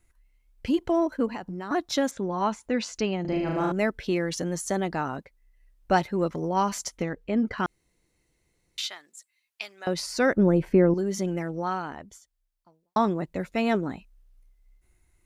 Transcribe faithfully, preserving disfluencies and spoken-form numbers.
People who have not just lost their standing among their peers in the synagogue, but who have lost their income and most certainly fear losing their lives along with their family.